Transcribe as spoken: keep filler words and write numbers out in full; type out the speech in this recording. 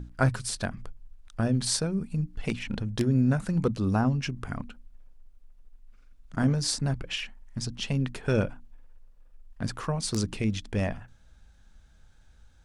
I could stamp. I am so impatient of doing nothing but lounge about. I am as snappish as a chained cur, as cross as a caged bear.